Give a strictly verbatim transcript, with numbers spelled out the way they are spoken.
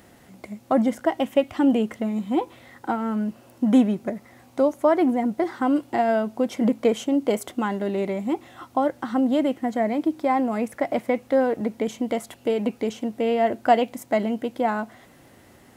और जिसका इफ़ेक्ट हम देख रहे हैं डीवी पर। तो फॉर एग्ज़ाम्पल हम आ, कुछ डिक्टेशन टेस्ट मान लो ले रहे हैं और हम ये देखना चाह रहे हैं कि क्या नॉइज़ का इफ़ेक्ट डिक्टेशन टेस्ट पे डिक्टेशन पे या करेक्ट स्पेलिंग पे क्या